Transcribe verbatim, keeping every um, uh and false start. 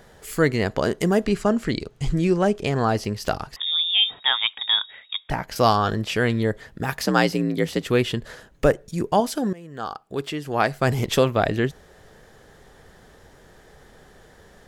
For example, it might be fun for you, and you like analyzing stocks, tax law, and ensuring you're maximizing your situation, but you also may not, which is why financial advisors